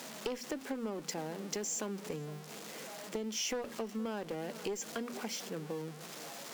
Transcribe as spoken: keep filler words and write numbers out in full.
If the promoter does something, then short of murder is unquestionable.